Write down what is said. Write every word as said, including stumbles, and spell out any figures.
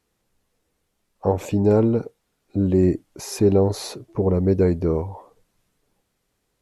En finale, les s'élancent pour la médaille d'or.